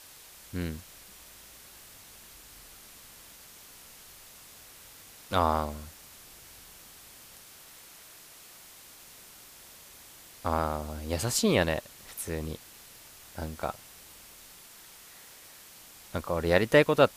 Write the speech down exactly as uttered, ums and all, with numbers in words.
うん。ああ。ああ、優しいんやね。普通に。なんか、なんか俺やりたいことあっ